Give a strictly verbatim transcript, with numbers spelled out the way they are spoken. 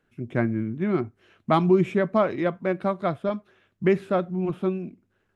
kendini, değil mi? Ben bu işi yapar, yapmaya kalkarsam beş saat bu masanın